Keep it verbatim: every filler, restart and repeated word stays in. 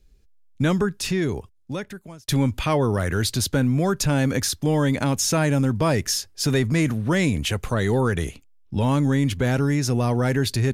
Number two, Lectric wants to empower riders to spend more time exploring outside on their bikes, so they've made range a priority. Long-range batteries allow riders to hit